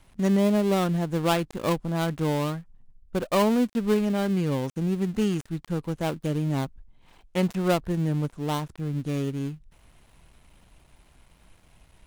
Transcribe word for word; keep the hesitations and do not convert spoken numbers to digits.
The men alone had the right to open our door, but only to bring in our mules, and even these we took without getting up, interrupting them with laughter and gaiety.